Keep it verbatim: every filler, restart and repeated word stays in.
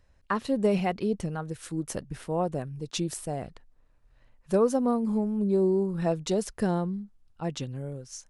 After they had eaten of the food set before them, the chief said, "Those among whom you have just come are generous.